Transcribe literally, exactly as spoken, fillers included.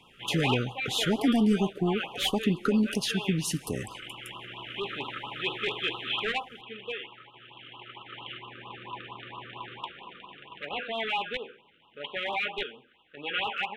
Tu as là soit un dernier recours, soit une communication publicitaire. That's all I do. That's all I do. And then I, I